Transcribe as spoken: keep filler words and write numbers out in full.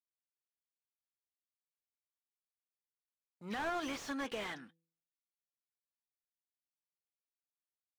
Now listen again.